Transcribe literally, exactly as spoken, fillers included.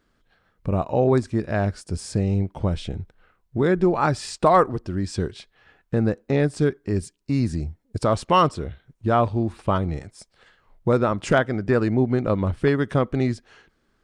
But I always get asked the same question. Where do I start with the research? And the answer is easy. It's our sponsor, Yahoo Finance. Whether I'm tracking the daily movement of my favorite companies,